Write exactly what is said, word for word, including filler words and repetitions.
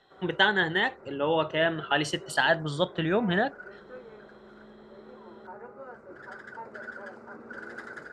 بتاعنا هناك اللي هو كام، حوالي ست ساعات بالظبط اليوم هناك.